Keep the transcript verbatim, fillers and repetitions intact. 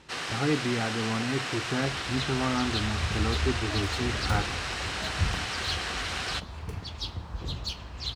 های بی‌ادبانه کوچک می‌توانند به مشکلات بزرگتری ختم